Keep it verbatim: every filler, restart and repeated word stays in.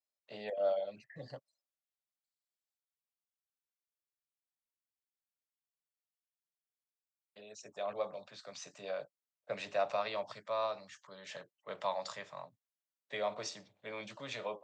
et heu et c'était inlouable en plus comme c'était, heu, comme j'étais à Paris en prépa, donc je pouvais j'avais je pouvais pas rentrer, enfin, c'était impossible. Mais donc du coup, j'ai rep